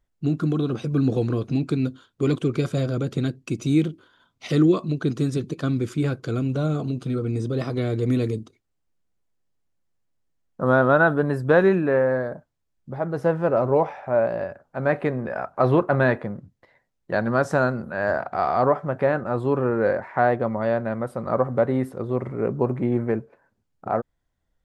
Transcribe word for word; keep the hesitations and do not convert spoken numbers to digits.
ممكن برضه انا بحب المغامرات. ممكن بيقول لك تركيا فيها غابات هناك كتير حلوه، ممكن تنزل تكامب فيها. الكلام ده ممكن يبقى بالنسبه لي حاجه جميله جدا. تمام. انا بالنسبه لي ال- بحب اسافر اروح آه، اماكن، ازور اماكن. يعني مثلا آه، اروح مكان ازور حاجه معينه، مثلا اروح باريس ازور برج ايفل،